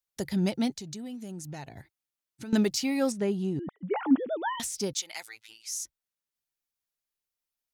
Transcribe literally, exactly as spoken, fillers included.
the commitment to doing things better. From the materials they use, down to the last stitch in every piece.